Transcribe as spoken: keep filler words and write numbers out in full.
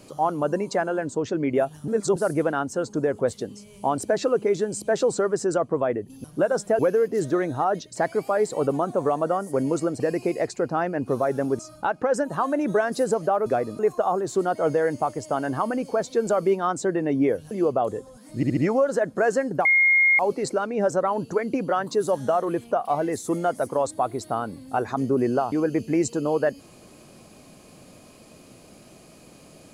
On Madani channel and social media, Muslims are given answers to their questions. On special occasions, special services are provided. Let us tell whether it is during Hajj, sacrifice, or the month of Ramadan when Muslims dedicate extra time and provide them with. At present, how many branches of Darul Guidance Lift Ahl Sunnat are there in Pakistan, and how many questions are being answered in a year? Tell you about it. Viewers, at present, Dawat Islami has around twenty branches of Darul Ifta Ahl Sunnat across Pakistan. Alhamdulillah. You will be pleased to know that